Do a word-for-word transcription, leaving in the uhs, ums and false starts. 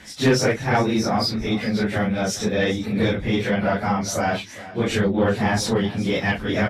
just like how these awesome patrons are joining us today. You can go to patreon dot com slash butcher lorecast where you can get every episode